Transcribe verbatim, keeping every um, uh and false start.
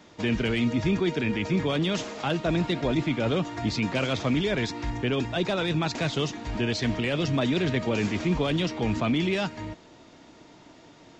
De entre veinticinco y treinta y cinco años, altamente cualificado y sin cargas familiares. Pero hay cada vez más casos de desempleados mayores de cuarenta y cinco años con familia